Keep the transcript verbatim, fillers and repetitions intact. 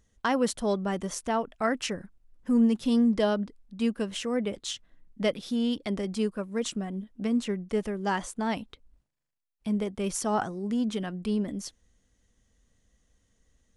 I was told by the stout archer, whom the king dubbed Duke of Shoreditch, that he and the Duke of Richmond ventured thither last night, and that they saw a legion of demons.